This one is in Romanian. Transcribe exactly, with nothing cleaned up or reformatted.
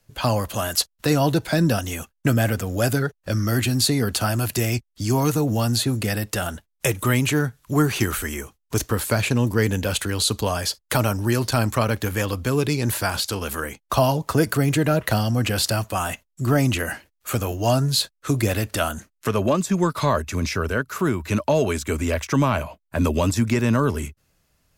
Power plants, they all depend on you. No matter the weather, emergency, or time of day, you're the ones who get it done. At Grainger, we're here for you with professional-grade industrial supplies. Count on real-time product availability and fast delivery. Call, click Grainger dot com, or just stop by. Grainger, for the ones who get it done. For the ones who work hard to ensure their crew can always go the extra mile, and the ones who get in early